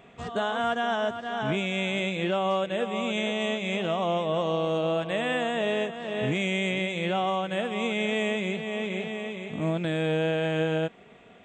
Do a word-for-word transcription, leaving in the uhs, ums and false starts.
دارد ویرانه ویرانه ویرانه ویرانه